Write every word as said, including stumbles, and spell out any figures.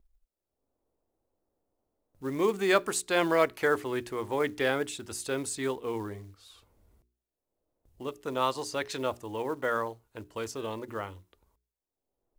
Remove the upper stem rod carefully to avoid damage to the stem seal O-rings. Lift the nozzle section off the lower barrel and place it on the ground.